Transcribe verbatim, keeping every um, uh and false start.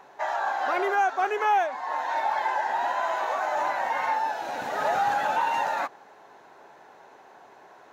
पानी में पानी में